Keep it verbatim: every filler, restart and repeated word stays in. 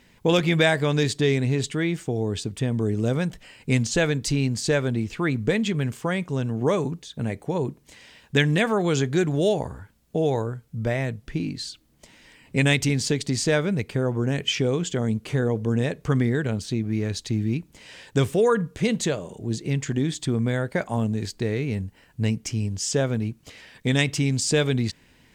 Well, looking back on this day in history for September eleventh, in seventeen seventy-three, Benjamin Franklin wrote, and I quote, "There never was a good war or bad peace." In nineteen sixty-seven, The Carol Burnett Show, starring Carol Burnett, premiered on C B S T V. The Ford Pinto was introduced to America on this day in nineteen seventy. In nineteen seventy,